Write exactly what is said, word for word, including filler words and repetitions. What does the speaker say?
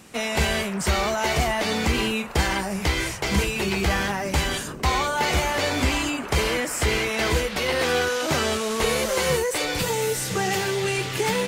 All I ever need, I need, I all I ever need is here with you. It is a place where we can